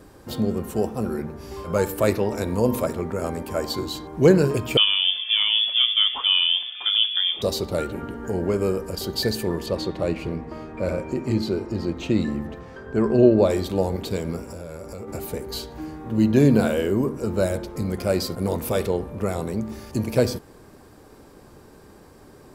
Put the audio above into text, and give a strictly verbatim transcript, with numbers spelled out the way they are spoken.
It's more than four hundred, both fatal and non-fatal drowning cases. When a child is resuscitated, or whether a successful resuscitation uh, is, uh, is achieved, there are always long-term uh, effects. We do know that in the case of a non-fatal drowning, in the case of